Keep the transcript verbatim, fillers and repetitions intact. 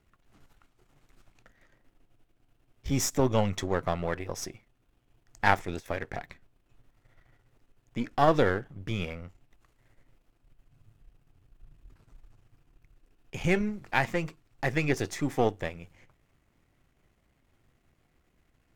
he's still going to work on more D L C after this fighter pack. The other being him. I think I think it's a twofold thing.